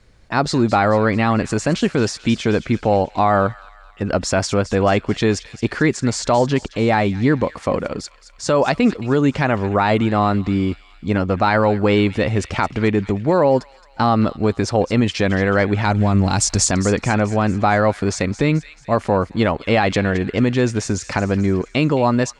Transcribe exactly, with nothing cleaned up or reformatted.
absolutely viral right now, and it's essentially for this feature that people are obsessed with, they like, which is it creates nostalgic A I yearbook photos. So I think really kind of riding on the, you know, the viral wave that has captivated the world um, with this whole image generator, right? We had one last December that kind of went viral for the same thing, or for, you know, A I generated images. This is kind of a new angle on this.